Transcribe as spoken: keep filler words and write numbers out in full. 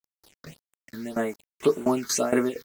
And then I put one side of it